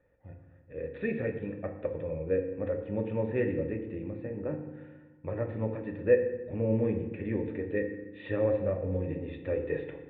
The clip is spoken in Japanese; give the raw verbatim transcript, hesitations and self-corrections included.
はいえー、つい最近あったことなので、まだ気持ちの整理ができていませんが、真夏の果実でこの思いにけりをつけて幸せな思い出にしたいですと。